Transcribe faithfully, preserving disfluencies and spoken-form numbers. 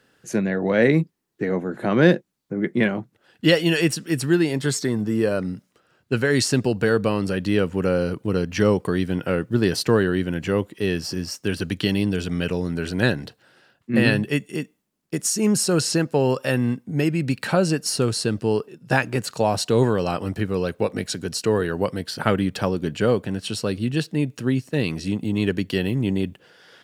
it's in their way. They overcome it, you know? Yeah. You know, it's, it's really interesting. The, um, the very simple bare bones idea of what a, what a joke or even a, really a story or even a joke is, is there's a beginning, there's a middle, and there's an end. Mm-hmm. And it, it, it seems so simple, and maybe because it's so simple, that gets glossed over a lot when people are like, what makes a good story, or what makes, how do you tell a good joke? And it's just like, you just need three things. You, you need a beginning, you need